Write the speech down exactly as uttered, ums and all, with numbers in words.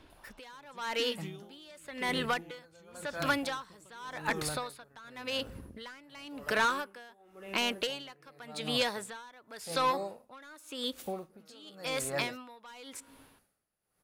ਅਖਤਿਆਰ ਬਾਰੇ B S N L ਵਟ सतवंजा हज़ार अठ सौ सतानवे लैंडलाइन ग्राहक ऐं टे लख पंजवीह हज़ार ॿ सौ उणासी जी एस एम मोबाइल